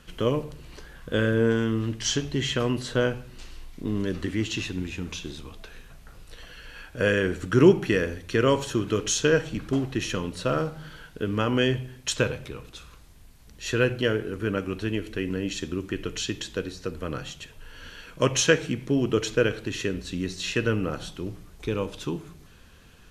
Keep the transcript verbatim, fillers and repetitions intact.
To trzy tysiące dwieście siedemdziesiąt trzy złotych. W grupie kierowców do trzy i pół tysiąca mamy czterech kierowców. Średnie wynagrodzenie w tej najniższej grupie to trzy tysiące czterysta dwanaście. Od trzy i pół do czterech tysięcy jest siedemnastu kierowców.